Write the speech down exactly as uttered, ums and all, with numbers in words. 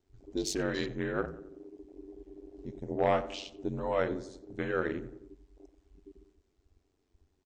this area here, you can watch the noise vary